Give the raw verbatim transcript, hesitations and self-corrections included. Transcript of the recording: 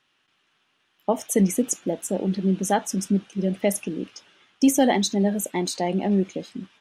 Oft sind die Sitzplätze unter den Besatzungsmitgliedern festgelegt, dies soll ein schnelleres Einsteigen ermöglichen.